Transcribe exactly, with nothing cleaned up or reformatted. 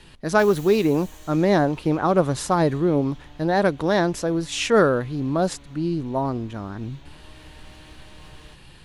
As I was waiting, a man came out of a side room, and at a glance I was sure he must be Long John.